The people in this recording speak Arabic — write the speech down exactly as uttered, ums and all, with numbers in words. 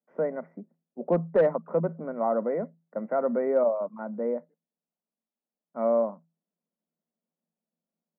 طفاي نفسي، وكنت هتخبط من العربية، كان في عربية معدية. اه